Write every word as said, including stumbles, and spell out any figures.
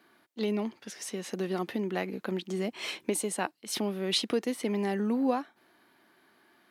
les noms, parce que c'est, ça devient un peu une blague, comme je disais. Mais c'est ça. Si on veut chipoter, c'est Mena Lua.